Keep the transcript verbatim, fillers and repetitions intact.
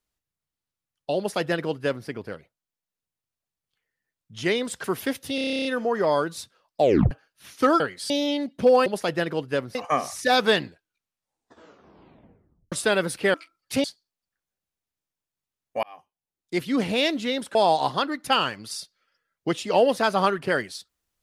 Almost identical to Devin Singletary. James for fifteen or more yards. Oh, thirteen points. Almost identical to Devin. Uh-huh. Seven percent of his carries. Wow. If you hand James ball a hundred times, which he almost has a hundred carries,